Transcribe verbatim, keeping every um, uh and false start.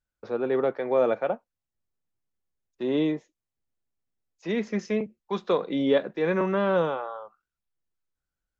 del Libro acá en Guadalajara. Sí, sí, sí, sí, justo. Y eh, tienen una,